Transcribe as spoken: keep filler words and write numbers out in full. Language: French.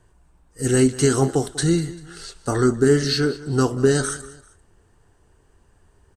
Elle a été remportée par le Belge Norbert